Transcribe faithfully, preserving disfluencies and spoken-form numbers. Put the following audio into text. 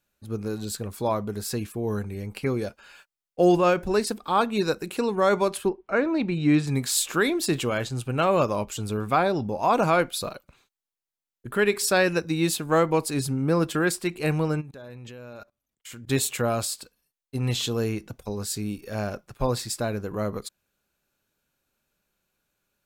but they're just going to fly a bit of C four into you and kill you. Although police have argued that the killer robots will only be used in extreme situations where no other options are available. I'd hope so. The critics say that the use of robots is militaristic and will endanger distrust. Initially, the policy, uh, the policy stated that robots